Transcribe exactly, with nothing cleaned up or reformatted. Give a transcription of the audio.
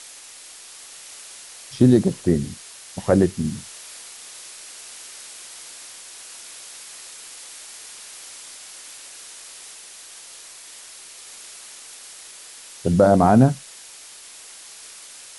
شيل إجابتين وخلي اتنين. تبقى معانا